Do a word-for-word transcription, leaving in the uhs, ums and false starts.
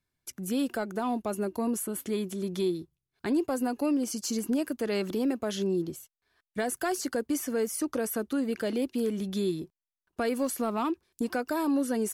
где и когда он познакомился с леди Лигей. Они познакомились и через некоторое время поженились. Рассказчик описывает всю красоту и великолепие Лигеи. По его словам, никакая муза не